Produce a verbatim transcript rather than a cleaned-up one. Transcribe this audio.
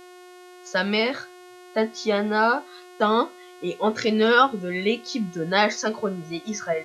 Sa mère, Tatiana Tin, est entraîneur de l'équipe de nage synchronisée israélienne.